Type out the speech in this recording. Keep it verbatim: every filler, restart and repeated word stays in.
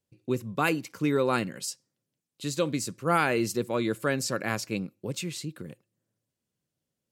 with Bite clear aligners. Just don't be surprised if all your friends start asking, "What's your secret?"